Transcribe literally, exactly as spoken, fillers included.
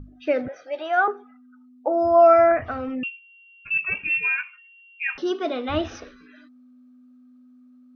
share this video, or um, keep it a nice